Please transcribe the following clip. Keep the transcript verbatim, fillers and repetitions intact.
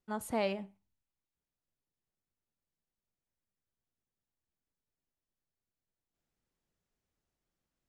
Panaceia.